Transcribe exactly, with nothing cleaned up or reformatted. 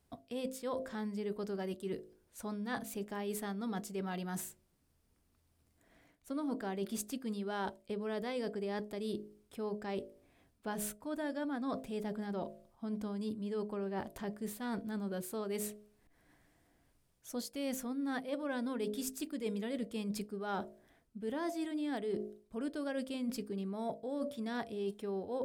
英知を感じることができる、そんな世界遺産の町でもあります。その他歴史地区にはエボラ大学であったり、教会、バスコダガマの邸宅など、本当に見どころがたくさんなのだそうです。そしてそんなエボラの歴史地区で見られる建築は、ブラジルにあるポルトガル建築にも大きな影響を